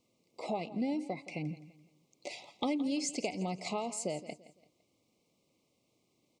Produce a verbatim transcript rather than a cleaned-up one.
Quite nerve-wracking. I'm used to getting my car serviced.